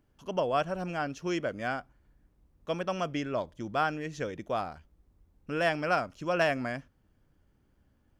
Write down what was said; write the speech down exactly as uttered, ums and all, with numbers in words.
เขาก็บอกว่าถ้าทำงานช่วยแบบเนี้ยก็ไม่ต้องมาบินหรอกอยู่บ้านเฉยๆดีกว่ามันแรงไหมล่ะคิดว่าแรงไหม